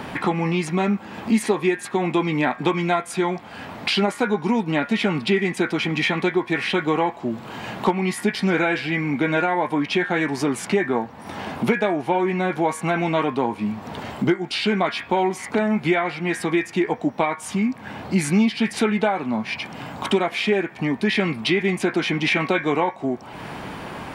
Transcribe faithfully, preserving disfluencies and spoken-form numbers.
komunizmem i sowiecką dominia- dominacją trzynastego grudnia tysiąc dziewięćset osiemdziesiątego pierwszego roku komunistyczny reżim generała Wojciecha Jaruzelskiego wydał wojnę własnemu narodowi, by utrzymać Polskę w jarzmie sowieckiej okupacji i zniszczyć Solidarność, która w sierpniu tysiąc dziewięćset osiemdziesiątego roku